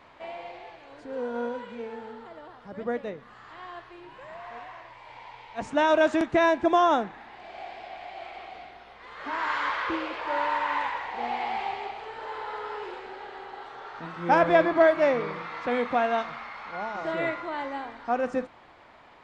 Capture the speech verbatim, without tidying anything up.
to you. Happy birthday. Happy birthday. As loud as you can, come on. Happy birthday to you. Thank you. Happy, happy birthday. Sir Kuala. Wow. Sir Kuala. How does it